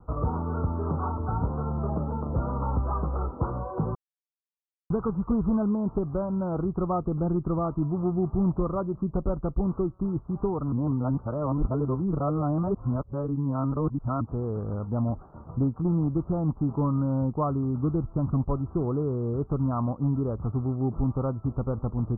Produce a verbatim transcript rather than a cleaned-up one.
Ed eccoci qui finalmente, ben ritrovate, ben ritrovati, w w w punto radio città aperta punto i t. Si torna in Lancareo, Michele Virra, alla M S, serie Andro Dicante. Abbiamo dei climi decenti con i quali godersi anche un po' di sole e torniamo in diretta su w w w punto radio città aperta punto i